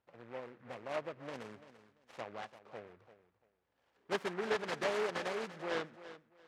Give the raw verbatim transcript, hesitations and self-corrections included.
the love of many shall wax cold. Listen, we live in a day and an age where